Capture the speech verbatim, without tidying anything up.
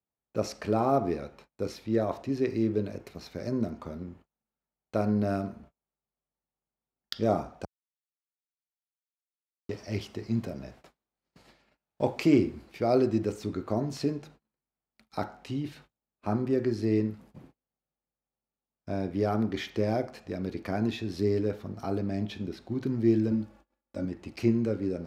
dass klar wird, dass wir auf dieser Ebene etwas verändern können, dann, äh, ja, das echte Internet. Okay, für alle, die dazu gekommen sind, aktiv haben wir gesehen, äh, wir haben gestärkt die amerikanische Seele von allen Menschen des guten Willens, damit die Kinder wieder